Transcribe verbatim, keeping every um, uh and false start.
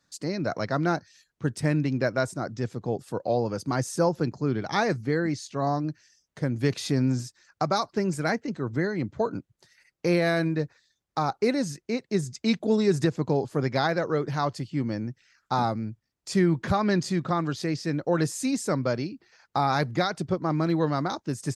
understand that. Like, I'm not pretending that that's not difficult for all of us, myself included. I have very strong convictions about things that I think are very important. And uh, it is it is equally as difficult for the guy that wrote How to Human um, to come into conversation, or to see somebody. Uh, I've got to put my money where my mouth is, to